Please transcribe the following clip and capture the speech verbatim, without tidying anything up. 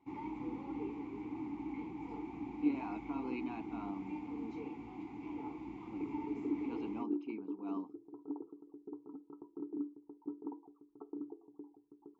Yeah, probably not, um, like, doesn't know the team as well.